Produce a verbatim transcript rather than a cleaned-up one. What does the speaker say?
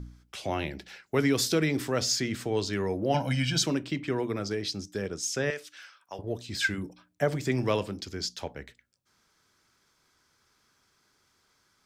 client. Whether you're studying for S C four oh one or you just want to keep your organization's data safe, I'll walk you through everything relevant to this topic.